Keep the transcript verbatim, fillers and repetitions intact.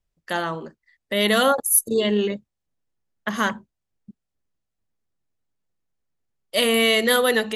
cada una. Pero si el... Ajá. Eh, no, bueno,